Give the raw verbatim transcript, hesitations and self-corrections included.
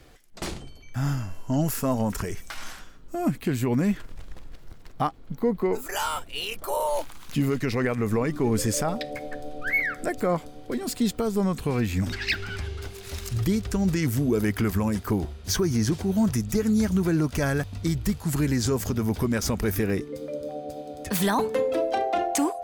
Ah, enfin rentré. Ah, quelle journée. Ah, Coco. V'là Echo. Tu veux que je regarde le V'là Echo, c'est ça? D'accord, voyons ce qui se passe dans notre région. Détendez-vous avec le V'là Echo. Soyez au courant des dernières nouvelles locales et découvrez les offres de vos commerçants préférés. V'là